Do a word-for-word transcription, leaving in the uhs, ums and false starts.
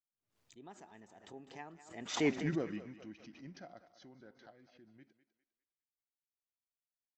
Die Masse eines Atomkerns entsteht überwiegend durch die Interaktion der Teilchen mit